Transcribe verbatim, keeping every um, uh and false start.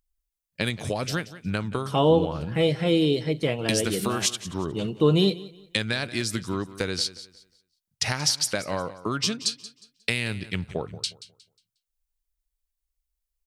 And in quadrant number one is the first group. And that is the group that is tasks that are urgent and important.